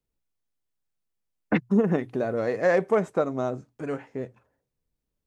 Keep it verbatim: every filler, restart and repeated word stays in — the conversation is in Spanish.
Claro, ahí, ahí puede estar más, pero es que